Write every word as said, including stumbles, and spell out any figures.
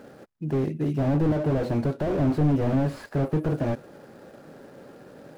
de, de, digamos, de la población total, once millones creo que pertenecen